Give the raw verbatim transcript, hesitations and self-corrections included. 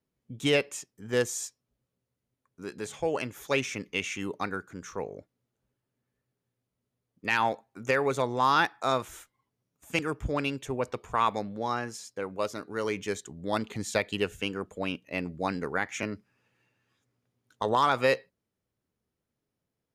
get this th- this whole inflation issue under control. Now, there was a lot of finger pointing to what the problem was. There wasn't really just one consecutive finger point in one direction. A lot of it